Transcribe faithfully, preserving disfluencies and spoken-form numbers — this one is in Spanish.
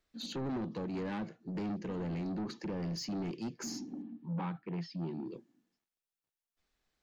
su notoriedad dentro de la industria del cine X va creciendo.